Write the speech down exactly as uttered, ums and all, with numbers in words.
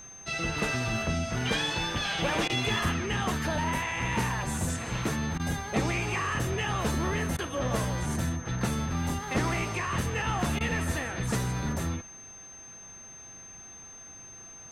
Well, we got no class, and we got no principles, and we got no innocence.